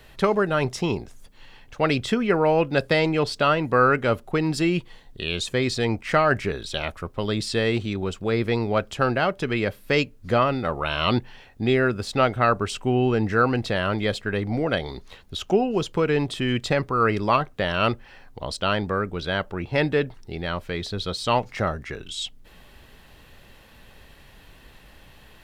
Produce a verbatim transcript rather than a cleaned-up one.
October nineteenth. twenty-two-year-old Nathaniel Steinberg of Quincy is facing charges after police say he was waving what turned out to be a fake gun around near the Snug Harbor School in Germantown yesterday morning. The school was put into temporary lockdown while Steinberg was apprehended. He now faces assault charges.